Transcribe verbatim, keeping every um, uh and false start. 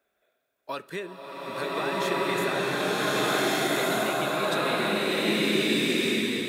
और फिर भगवान शिव के साथ